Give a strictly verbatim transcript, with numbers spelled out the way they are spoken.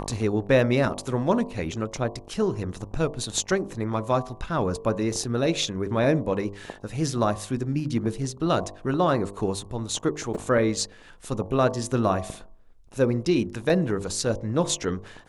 doctor here will bear me out that on one occasion I tried to kill him for the purpose of strengthening my vital powers by the assimilation with my own body of his life through the medium of his blood, relying of course upon the scriptural phrase, "For the blood is the life," though indeed the vendor of a certain nostrum